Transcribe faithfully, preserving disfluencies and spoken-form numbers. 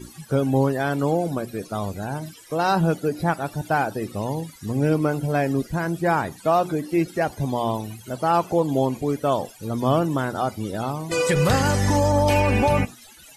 Kemoy anu mai tu tahu dah. Kelah kecak akata tu ko. Mengeman kelai nutan jai. Kau kecicap temong. Letak kon mon pui tau. Lemon man ot ni au. Cuma kon mon.